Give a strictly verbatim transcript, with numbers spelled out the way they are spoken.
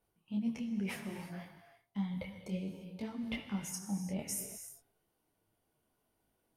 anything before, and they dumped us on this.